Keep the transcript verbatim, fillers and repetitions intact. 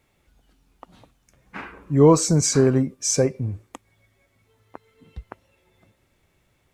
Yours sincerely, Satan.